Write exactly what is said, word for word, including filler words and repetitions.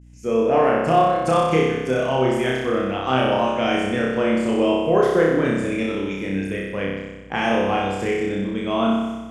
So, all right, Tom, Tom Kakert, uh, always the expert on uh, Iowa Hawkeyes, and they're playing so well. Four straight wins heading into the weekend as they play at Ohio State, and then moving on